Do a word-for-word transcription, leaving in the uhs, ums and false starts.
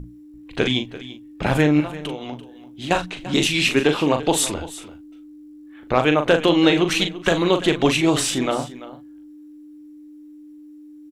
který právě na tom, jak Ježíš vydechl naposled, právě na této nejhlubší temnotě Božího Syna,